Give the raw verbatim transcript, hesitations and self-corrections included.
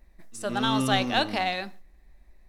So then I was like, okay,